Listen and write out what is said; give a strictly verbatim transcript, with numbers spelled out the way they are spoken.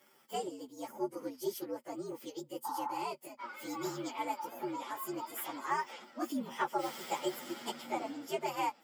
هل يخوضه الجيش الوطني في عدة جبهات في مهم على تخوم العاصمة صنعاء وفي محافظة تعز أكثر من جبهة